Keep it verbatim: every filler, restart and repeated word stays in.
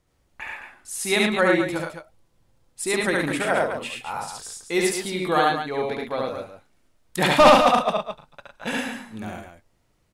Siempre, Siempre Contreras asks, is Hugh Grant your big brother? No.